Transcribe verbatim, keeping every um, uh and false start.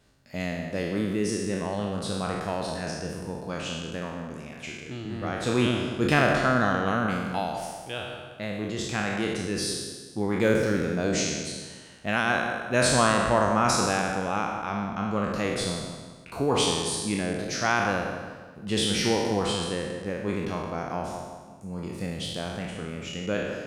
and they revisit them only when somebody calls and has a difficult question that they don't remember the answer to, mm-hmm. right? So we, we kind of turn our learning off, yeah. and we just kind of get to this where we go through the motions. And I that's why in part of my sabbatical, I, I'm, I'm going to take some courses, you know, to try to, just some short courses that, that we can talk about off when we get finished that I think is pretty interesting. But